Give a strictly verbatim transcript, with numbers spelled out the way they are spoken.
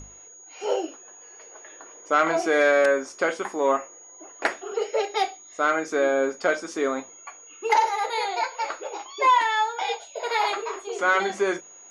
Simon says, touch the floor. Simon says, touch the ceiling. No, I can't. Simon says,